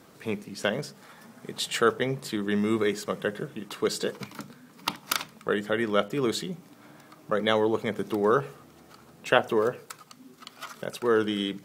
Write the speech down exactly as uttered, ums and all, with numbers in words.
paint these things. It's chirping to remove a smoke detector. You twist it. Righty tighty, lefty loosey. Right now we're looking at the door, trap door. That's where the